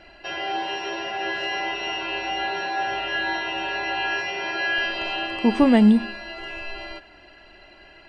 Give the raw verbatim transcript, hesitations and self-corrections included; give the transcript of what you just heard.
Coucou Manu.